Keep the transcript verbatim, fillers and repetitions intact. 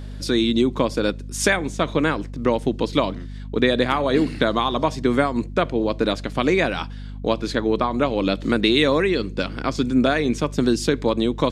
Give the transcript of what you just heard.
så är ju Newcastle ett sensationellt bra fotbollslag. Mm. Och det är det här har gjort där. Men alla bara sitter och väntar på att det där ska fallera. Och att det ska gå åt andra hållet. Men det gör det ju inte. Alltså den där insatsen visar ju på att Newcastle